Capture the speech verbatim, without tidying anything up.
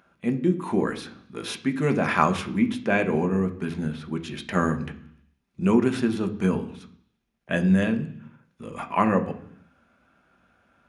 In due course, the Speaker of the House reached that order of business which is termed notices of bills, and then the Honorable